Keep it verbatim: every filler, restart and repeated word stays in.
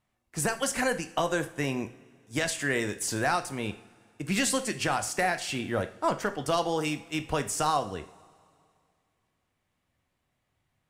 Because that was kind of the other thing yesterday that stood out to me. If you just looked at Ja's stat sheet, you're like, oh, triple-double, he, he played solidly.